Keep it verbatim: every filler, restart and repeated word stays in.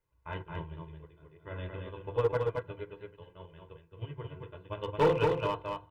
Hay un aumento. Probablemente uno puede participar de un aumento muy importante. Cuando todos los trabajadores